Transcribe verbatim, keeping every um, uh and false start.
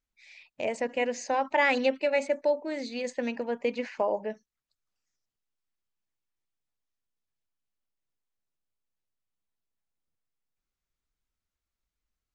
Essa eu quero só a prainha, porque vai ser poucos dias também que eu vou ter de folga.